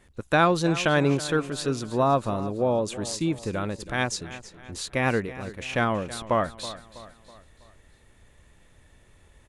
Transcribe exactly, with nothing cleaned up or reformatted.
The thousand shining surfaces of lava on the walls received it on its passage and scattered it like a shower of sparks.